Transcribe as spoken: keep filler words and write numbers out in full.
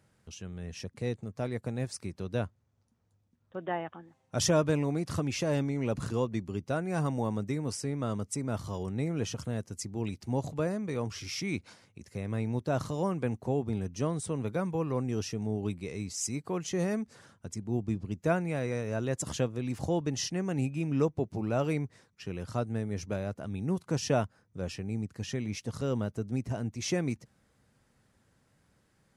שם שקט, נטליה קנבסקי, תודה. תודה, ירון. השעה הבינלאומית, חמישה ימים לבחירות בבריטניה. המועמדים עושים מאמצים האחרונים לשכנע את הציבור לתמוך בהם. ביום שישי התקיים העימות האחרון בין קורבין לג'ונסון, וגם בו לא נרשמו רגעי שיא כלשהם. הציבור בבריטניה יאלץ עכשיו לבחור בין שני מנהיגים לא פופולריים, כשלאחד מהם יש בעיית אמינות קשה, והשני מתקשה להשתחרר מהתדמית האנטישמית